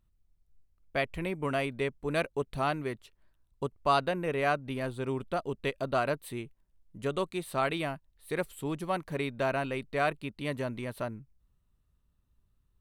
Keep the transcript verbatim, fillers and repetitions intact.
ਪੈਠਣੀ ਬੁਣਾਈ ਦੇ ਪੁਨਰ ਉਥਾਨ ਵਿੱਚ ਉਤਪਾਦਨ ਨਿਰਯਾਤ ਦੀਆਂ ਜ਼ਰੂਰਤਾਂ ਉੱਤੇ ਅਧਾਰਤ ਸੀ, ਜਦੋਂ ਕਿ ਸਾੜੀਆਂ ਸਿਰਫ਼ ਸੂਝਵਾਨ ਖਰੀਦਦਾਰਾਂ ਲਈ ਤਿਆਰ ਕੀਤੀਆਂ ਜਾਂਦੀਆਂ ਸਨ।